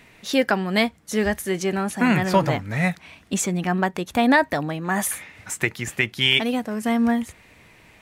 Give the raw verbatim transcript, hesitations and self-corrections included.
ひゆかもねじゅうがつでじゅうななさいになるので、うんそうだもんね、一緒に頑張っていきたいなって思います。素敵素敵、ありがとうございます。